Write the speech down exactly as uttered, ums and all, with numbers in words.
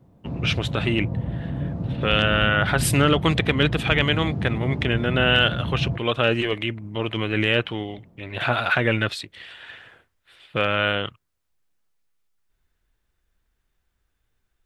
مش مستحيل. فحاسس ان انا لو كنت كملت في حاجه منهم كان ممكن ان انا اخش بطولات عادي واجيب برضو ميداليات ويعني احقق حاجه لنفسي. ف